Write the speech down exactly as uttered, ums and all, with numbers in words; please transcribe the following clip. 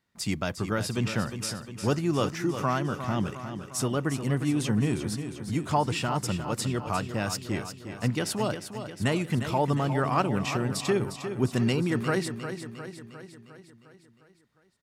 To you by Progressive Insurance. Whether you love true crime or comedy, celebrity interviews or news, you call the shots on what's in your podcast queue. And guess what? Now you can call them on your auto insurance too with the Name Your Price.